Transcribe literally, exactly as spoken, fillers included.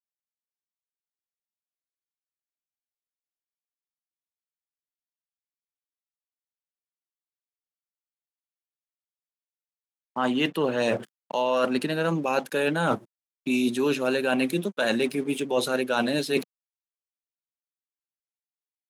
हाँ, ये तो है और लेकिन अगर हम बात करें ना कि जोश वाले गाने की तो पहले के भी जो बहुत सारे गाने हैं जैसे